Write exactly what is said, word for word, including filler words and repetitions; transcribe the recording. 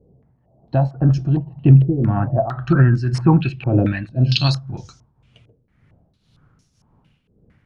Das entspricht dem Thema der aktuellen Sitzung des Parlaments in Straßburg.